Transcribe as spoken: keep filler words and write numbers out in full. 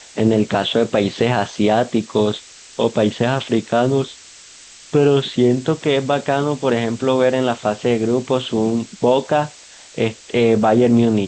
en el caso de países asiáticos o países africanos, pero siento que es bacano, por ejemplo, ver en la fase de grupos un Boca, este, Bayern Múnich.